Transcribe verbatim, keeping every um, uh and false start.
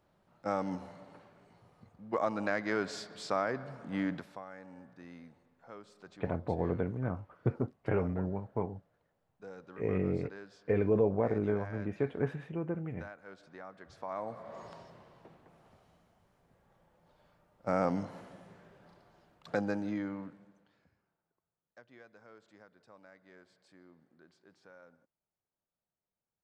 Um, on the Nagios side, you define the host that you que want tampoco to, lo he terminado, pero muy buen juego. The, the eh, it is, el God of War, el de dos mil dieciocho, ese sí lo terminé. That host to the objects file. Um, and then you, after you add the host, you have to tell Nagios to, it's, it's a